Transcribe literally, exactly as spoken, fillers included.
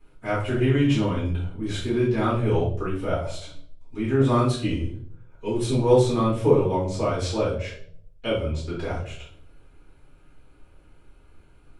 After he rejoined, we skidded downhill pretty fast. Leaders on ski, Oates and Wilson on foot alongside sledge, Evans detached.